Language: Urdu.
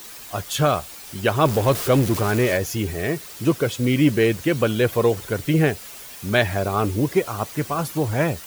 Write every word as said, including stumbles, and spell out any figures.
اچھا، یہاں بہت کم دکانیں ایسی ہیں جو کشمیری بید کے بلے فروخت کرتی ہیں۔ میں حیران ہوں کہ آپ کے پاس وہ ہے۔